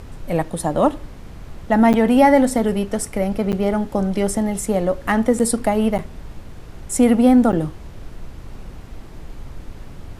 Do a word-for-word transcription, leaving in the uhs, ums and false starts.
el acusador. La mayoría de los eruditos creen que vivieron con Dios en el cielo antes de su caída, sirviéndolo.